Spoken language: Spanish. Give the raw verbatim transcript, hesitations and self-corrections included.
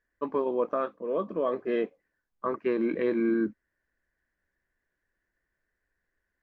no puedo votar por otro, aunque, aunque el, el